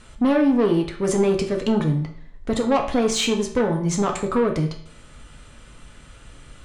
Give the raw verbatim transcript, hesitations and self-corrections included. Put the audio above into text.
Mary Read was a native of England, but at what place she was born is not recorded.